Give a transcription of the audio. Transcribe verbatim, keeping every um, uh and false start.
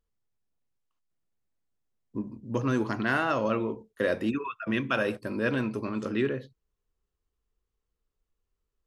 ¿Vos no dibujas nada o algo creativo también para distender en tus momentos libres?